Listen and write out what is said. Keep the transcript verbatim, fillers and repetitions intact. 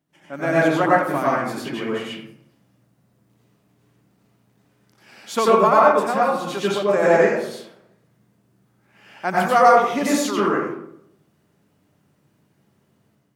And that is rectifying the situation. So the Bible tells us just what that is. And throughout history,